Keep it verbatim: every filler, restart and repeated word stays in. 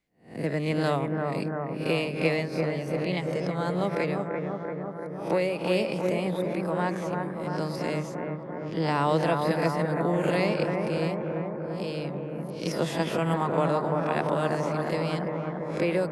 dependiendo eh, qué benzodiazepina esté tomando, pero puede que esté en su pico máximo. Entonces, la otra opción que se me ocurre es que, eh, eso ya yo no me acuerdo como para poder decirte bien, pero